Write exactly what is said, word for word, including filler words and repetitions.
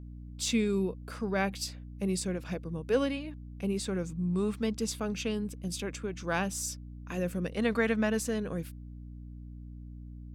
to correct any sort of hypermobility, any sort of movement dysfunctions, and start to address, either from an integrative medicine or